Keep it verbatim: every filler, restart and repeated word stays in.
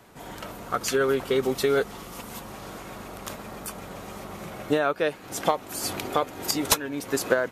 auxiliary cable to it. Yeah, okay, let's pop, let's pop, see what's underneath this bad